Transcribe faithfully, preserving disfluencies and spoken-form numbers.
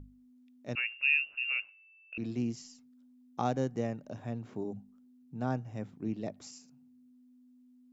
and released other than a handful, none have relapsed.